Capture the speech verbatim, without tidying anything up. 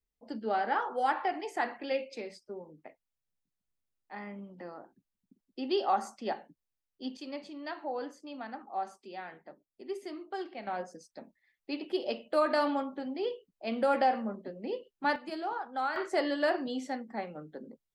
ద్వారా వాటర్ ని సర్క్యులేట్ చేస్తూ ఉంటాయి. అండ్ ఇది ఆస్టియా. ఈ చిన్న చిన్న హోల్స్ ని మనం ఆస్టియా అంటాం. ఇది సింపుల్ కెనాల్ సిస్టమ్. వీటికి ఎక్టోడర్మ్ ఉంటుంది, ఎండోడర్మ్ ఉంటుంది, మధ్యలో నాన్ సెల్యులర్ మీసెన్కైమ్ ఉంటుంది.